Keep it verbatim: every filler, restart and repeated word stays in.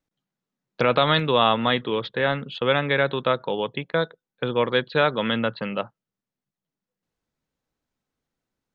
Tratamendua amaitu ostean, soberan geratutako botikak ez gordetzea gomendatzen da.